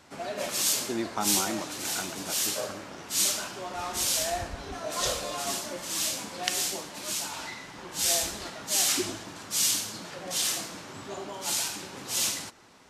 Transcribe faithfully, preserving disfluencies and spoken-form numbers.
จะมีความไม้หมดอันเป็นแบบที่